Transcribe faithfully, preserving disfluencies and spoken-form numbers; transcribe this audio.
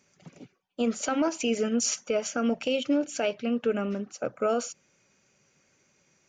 In summer seasons there are some occasional cycling tournaments across